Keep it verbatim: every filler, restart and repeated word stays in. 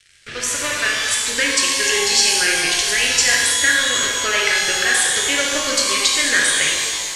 Podstawowa, studenci, którzy dzisiaj mają jeszcze zajęcia, staną w kolejkach do kas dopiero po godzinie czternastej.